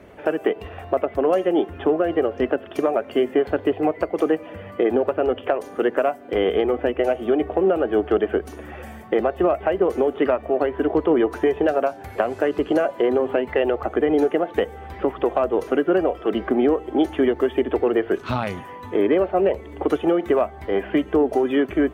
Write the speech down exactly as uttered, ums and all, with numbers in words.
されて、またその間に町外での生活基盤が形成されてしまったことで、えー、農家さんの帰還、それから、えー、営農再開が非常に困難な状況です。えー、町は再度農地が荒廃することを抑制しながら、段階的な営農再開の拡大に向けまして、ソフトハードそれぞれの取り組みをに注力しているところです。はい、えー、れいわさんねん、今年においては、えー、水稲ごじゅうきゅう